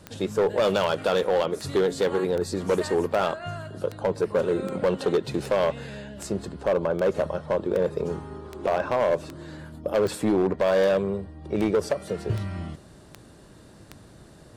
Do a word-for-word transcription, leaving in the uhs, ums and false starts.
She thought, well, no, I've done it all, I'm experiencing everything, and this is what it's all about. But consequently, one took it too far. It seems to be part of my makeup. I can't do anything by halves. I was fueled by um, illegal substances.